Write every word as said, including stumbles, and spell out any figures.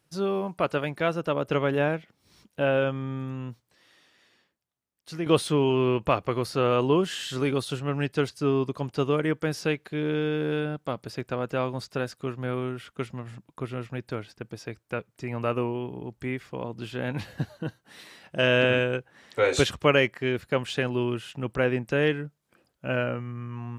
estava em casa, estava a trabalhar, um, desligou-se, pá, apagou-se a luz, desligou-se os meus monitores do, do computador e eu pensei que, pá, pensei que estava a ter algum stress com os meus, com os meus, com os meus monitores. Até pensei que t- tinham dado o, o pif ou algo do género. uh, depois reparei que ficamos sem luz no prédio inteiro. Um,